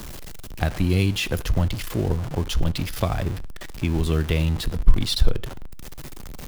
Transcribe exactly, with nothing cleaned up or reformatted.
At the age of twenty-four or twenty-five, he was ordained to the priesthood.